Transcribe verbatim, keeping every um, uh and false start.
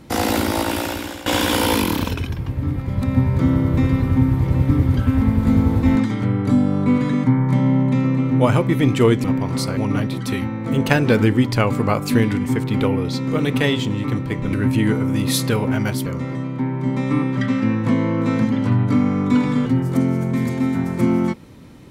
Well, I hope you've enjoyed the Ponce one ninety-two. In Canada they retail for about three hundred fifty dollars, but on occasion you can pick them a review of the Stihl M S build.